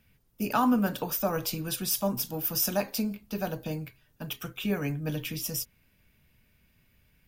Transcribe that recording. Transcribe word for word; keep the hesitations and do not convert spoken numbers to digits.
The Armament Authority was responsible for selecting, developing, and procuring military systems.